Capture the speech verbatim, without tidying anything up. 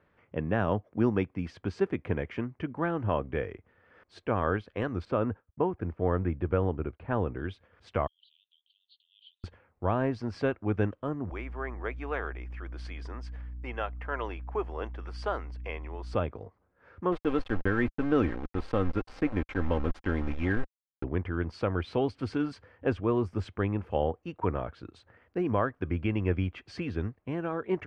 And now we'll make the specific connection to Groundhog Day. Stars and the sun both inform the development of calendars. Stars rise and set with an unwavering regularity through the seasons, the nocturnal equivalent to the sun's annual cycle. Most of us are very familiar with the sun's signature moments during the year, the winter and summer solstices, as well as the spring and fall equinoxes. They mark the beginning of each season and are inter-